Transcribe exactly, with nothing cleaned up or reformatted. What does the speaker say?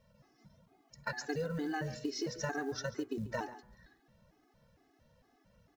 Exteriorment l'edifici està arrebossat i pintat.